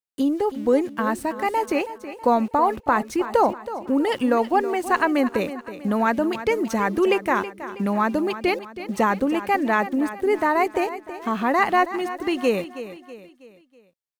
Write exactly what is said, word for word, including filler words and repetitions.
ᱤᱧ ᱫᱚ ᱵᱟᱹᱧ ᱟᱸᱥ ᱟᱠᱟᱱᱟ ᱡᱮ ᱠᱚᱢᱯᱟᱣᱩᱱᱰ ᱯᱟᱹᱪᱤᱨ ᱫᱚ ᱩᱱᱟᱹᱜ ᱞᱚᱜᱚᱱ ᱢᱮᱥᱟᱜᱼᱟ ᱢᱮᱱᱛᱮ ᱾ ᱱᱚᱶᱟ ᱫᱚ ᱢᱤᱫᱴᱟᱝ ᱡᱟᱹᱫᱩ ᱞᱮᱠᱟ ᱾ ᱱᱚᱶᱟ ᱫᱚ ᱢᱤᱫᱴᱟᱝ ᱡᱟᱹᱫᱩ ᱞᱮᱠᱟᱱ ᱨᱟᱡᱽᱢᱤᱥᱛᱨᱤ ᱫᱟᱨᱟᱭᱛᱮ ᱦᱟᱦᱟᱲᱟᱜ ᱨᱟᱡᱽᱢᱤᱥᱛᱨᱤ ᱜᱮ ᱾